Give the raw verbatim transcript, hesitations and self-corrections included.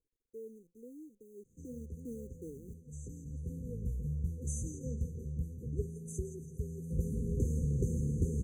In Blue by C T V.